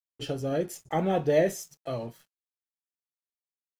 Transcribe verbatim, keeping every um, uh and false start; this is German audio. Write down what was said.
Anna Dest auf.